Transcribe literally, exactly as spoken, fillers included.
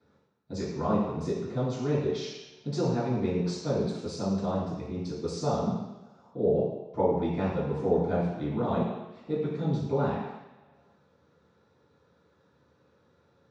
As it ripens, it becomes reddish, until having been exposed for some time to the heat of the sun, or probably gathered before perfectly ripe, it becomes black.